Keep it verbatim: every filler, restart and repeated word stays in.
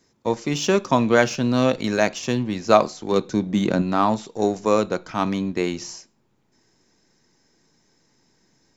Official congressional election results were to be announced over the coming days.